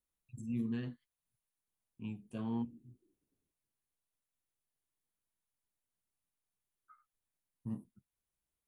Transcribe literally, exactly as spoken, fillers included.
Brasil, né? Então,